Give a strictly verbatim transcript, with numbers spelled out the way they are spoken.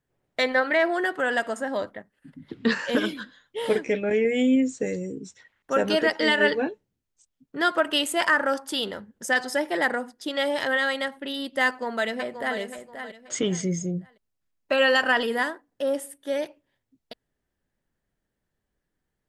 El nombre es uno, pero la cosa es otra. Eh, ¿Por qué lo dices? O sea, ¿no porque te ra- la, queda real- igual? no, porque dice arroz chino. O sea, tú sabes que el arroz chino es una vaina frita con varios vegetales. Sí, sí, sí. Pero la realidad es que